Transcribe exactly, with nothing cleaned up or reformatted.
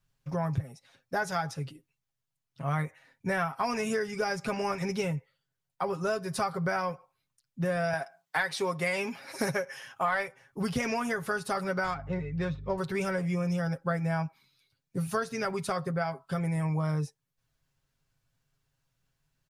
growing pains. That's how I took it. All right. Now, I want to hear you guys come on. And again, I would love to talk about the actual game. All right. We came on here first talking about, there's over three hundred of you in here right now. The first thing that we talked about coming in was